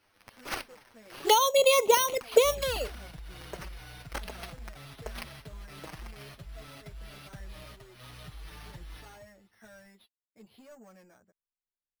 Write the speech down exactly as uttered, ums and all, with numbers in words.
No, meteor down the chimney! Inspire, encourage, and heal one another.